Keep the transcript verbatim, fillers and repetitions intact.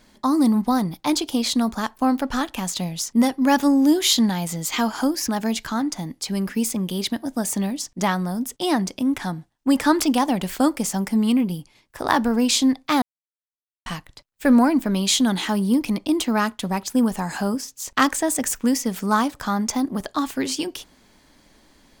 all-in-one educational platform for podcasters that revolutionizes how hosts leverage content to increase engagement with listeners, downloads, and income. We come together to focus on community, collaboration, and impact. For more information on how you can interact directly with our hosts, access exclusive live content with offers you can